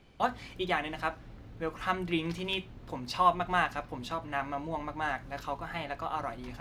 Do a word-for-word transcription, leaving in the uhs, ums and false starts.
อ๋ออีกอย่างนึงนะครับ Welcome Drink ที่นี่ผมชอบมากๆครับผมชอบน้ำมะม่วงมากๆแล้วเขาก็ให้แล้วก็อร่อยดีครับ